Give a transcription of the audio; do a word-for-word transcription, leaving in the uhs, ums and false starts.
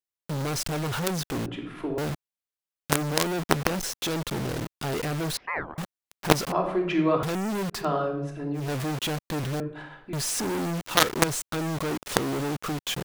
You must have a husband, you fool. And one of the best gentlemen I ever saw has offered you a hundred times, and you have rejected him, you silly, heartless, ungrateful little creature.